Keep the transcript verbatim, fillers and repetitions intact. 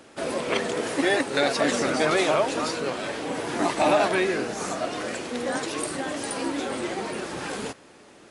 There we go. I love you.